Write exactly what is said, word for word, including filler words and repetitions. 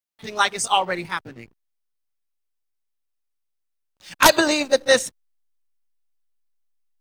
acting like it's already happening. I believe that this